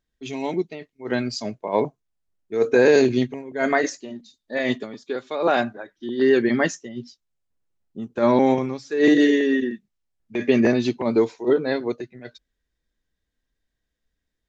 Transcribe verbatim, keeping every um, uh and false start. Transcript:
Depois de um longo tempo morando em São Paulo, eu até vim para um lugar mais quente. É, então, isso que eu ia falar. Aqui é bem mais quente. Então, não sei, dependendo de quando eu for, né? Eu vou ter que me acostumar.